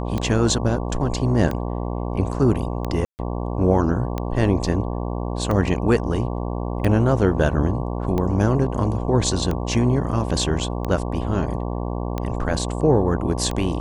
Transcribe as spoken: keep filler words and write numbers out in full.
he chose about twenty men, including Dick, Warner, Pennington, Sergeant Whitley, and another veteran who were mounted on the horses of junior officers left behind and pressed forward with speed.